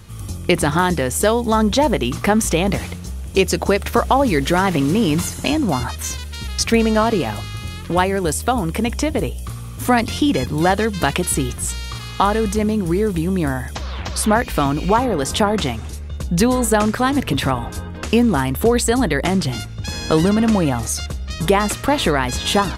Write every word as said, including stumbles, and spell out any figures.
It's a Honda, so longevity comes standard. It's equipped for all your driving needs and wants. Streaming audio, wireless phone connectivity, front heated leather bucket seats, auto-dimming rear view mirror, smartphone wireless charging, dual zone climate control, inline four-cylinder engine, aluminum wheels, gas pressurized shocks,